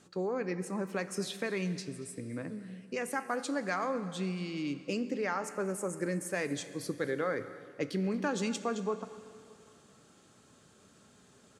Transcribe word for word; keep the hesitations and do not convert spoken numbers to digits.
eles são reflexos diferentes, assim, né? Uhum. E essa é a parte legal de, entre aspas, essas grandes séries, tipo super-herói, é que muita gente pode botar